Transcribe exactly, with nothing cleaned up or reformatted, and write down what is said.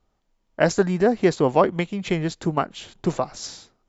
as the leader he has to avoid making changes too much too fast